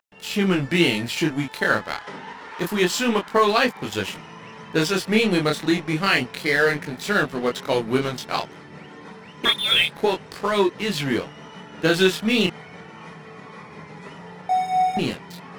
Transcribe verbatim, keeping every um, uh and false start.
human beings should we care about? If we assume a pro-life position, does this mean we must leave behind care and concern for what's called women's health? Quote, pro-Israel. Does this mean